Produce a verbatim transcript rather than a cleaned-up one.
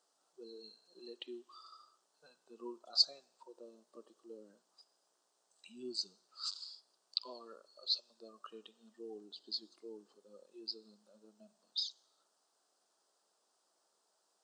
will let you uh, the role assigned for the particular user, or some other creating a role, specific role for the users and other members.